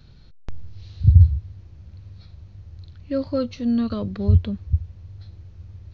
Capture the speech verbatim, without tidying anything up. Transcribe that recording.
я хочу на работу